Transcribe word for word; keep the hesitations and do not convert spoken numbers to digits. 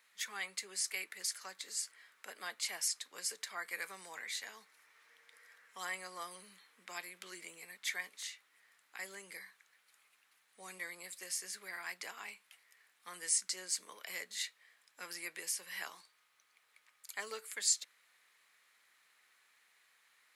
trying to escape his clutches, but my chest was the target of a mortar shell. Lying alone, body bleeding in a trench, I linger, wondering if this is where I die, on this dismal edge of the abyss of hell. I look for st-